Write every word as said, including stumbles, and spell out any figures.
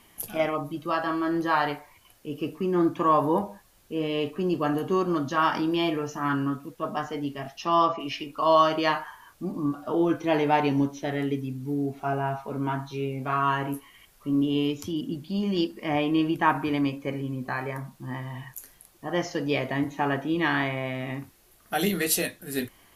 che ero abituata a mangiare e che qui non trovo. E quindi quando torno già i miei lo sanno, tutto a base di carciofi, cicoria, mm, oltre alle varie mozzarelle di bufala, formaggi vari. Quindi sì, i chili è inevitabile metterli in Italia. Eh, adesso dieta, insalatina e... Ma lì invece, ad esempio,